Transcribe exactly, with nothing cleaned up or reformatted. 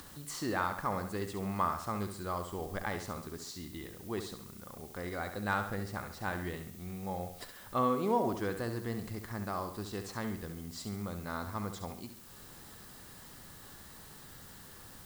一次啊，看完这一集，我马上就知道说我会爱上这个系列了。为什么呢？我可以来跟大家分享一下原因哦。呃，因为我觉得在这边你可以看到这些参与的明星们啊，他们从一